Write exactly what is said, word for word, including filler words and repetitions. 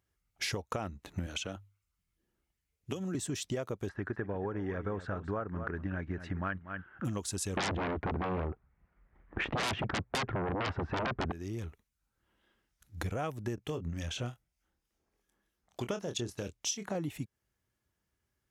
Șocant, nu-i așa? Domnul Iisus știa că peste câteva ore ei aveau să adoarmă în grădina Ghețimani, în loc să se roage alături de el. Știa și că Petru urma să se repede de el. Grav de tot, nu-i așa? Cu toate acestea, ce califică?